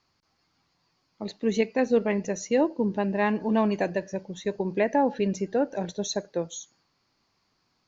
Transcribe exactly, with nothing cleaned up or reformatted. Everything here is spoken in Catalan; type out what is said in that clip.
Els projectes d'urbanització comprendran una unitat d'execució completa o fins i tot els dos sectors.